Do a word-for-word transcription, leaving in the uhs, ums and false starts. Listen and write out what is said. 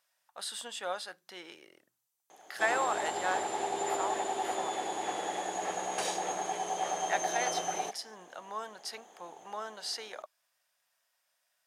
Og så synes jeg også, at det kræver, at jeg er kreativ hele tiden, og måden at tænke på, måden at se